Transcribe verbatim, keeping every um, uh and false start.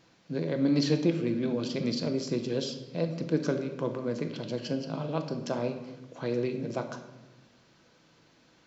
The administrative review was in its early stages, and typically problematic transactions are allowed to die quietly in the dark.